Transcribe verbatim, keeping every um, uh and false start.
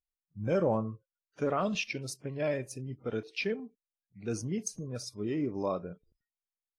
Нерон – тиран, що не спиняється ні перед чим для зміцнення своєї влади.